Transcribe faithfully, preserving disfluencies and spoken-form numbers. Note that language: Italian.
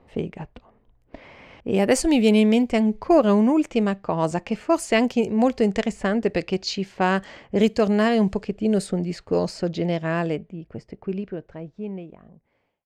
fegato. E adesso mi viene in mente ancora un'ultima cosa che forse è anche molto interessante perché ci fa ritornare un pochettino su un discorso generale di questo equilibrio tra yin e yang.